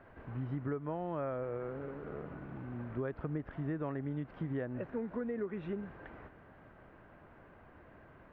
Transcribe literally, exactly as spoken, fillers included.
visiblement euh, doit être maîtrisé dans les minutes qui viennent. Est-ce qu'on connaît l'origine ?